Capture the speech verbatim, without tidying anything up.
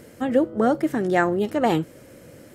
nó rút bớt cái phần dầu nha các bạn.